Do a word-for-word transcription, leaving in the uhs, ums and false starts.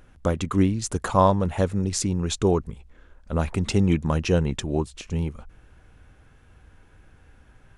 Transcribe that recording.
By degrees the calm and heavenly scene restored me, and I continued my journey towards Geneva.